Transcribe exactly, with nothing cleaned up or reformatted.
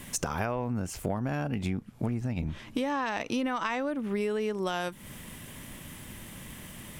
style and this format? Did you? What are you thinking? Yeah, you know, I would really love